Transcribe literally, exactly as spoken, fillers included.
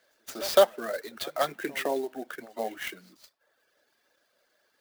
the sufferer into uncontrollable convulsions.